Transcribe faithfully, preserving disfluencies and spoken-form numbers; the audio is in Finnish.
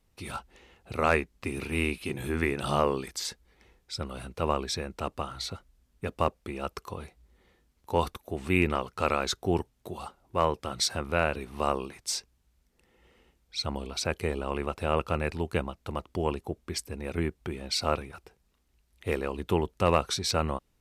kaikkia raitti Riikin hyvin hallits, sanoi hän tavalliseen tapaansa, ja pappi jatkoi. Koht kun viinal karais kurkkua, valtans hän väärin vallits. Samoilla säkeillä olivat he alkaneet lukemattomat puolikuppisten ja ryyppyjen sarjat. Heille oli tullut tavaksi sanoa,